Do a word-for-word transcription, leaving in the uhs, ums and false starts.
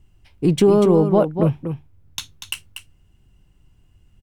ijoro boɗɗum